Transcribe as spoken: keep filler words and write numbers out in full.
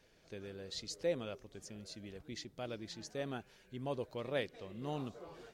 del sistema della protezione civile. Qui si parla di sistema in modo corretto, non